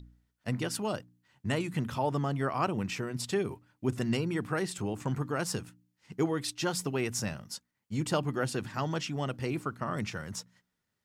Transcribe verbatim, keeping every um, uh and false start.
And guess what? Now you can call them on your auto insurance too with the Name Your Price tool from Progressive. It works just the way it sounds. You tell Progressive how much you want to pay for car insurance,